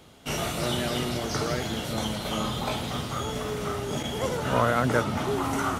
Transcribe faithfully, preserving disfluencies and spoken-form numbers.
Oh, yeah, I'm getting